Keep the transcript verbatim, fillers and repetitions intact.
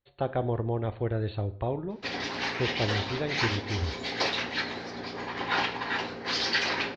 Destaca mormona fuera de Sao Paulo, establecida en Curitiba.